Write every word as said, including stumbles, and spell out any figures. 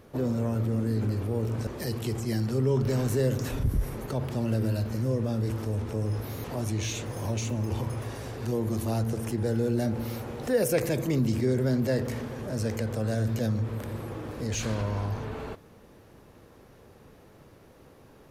Nagyon-nagyon régi volt egy-két ilyen dolog, de azért kaptam levelet én Orbán Viktortól, az is hasonló dolgot váltott ki belőlem. De ezeknek mindig örvendek, ezeket a lelkem és a